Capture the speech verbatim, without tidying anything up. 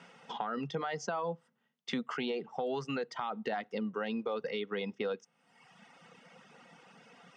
harm to myself to create holes in the top deck and bring both Avery and Felix.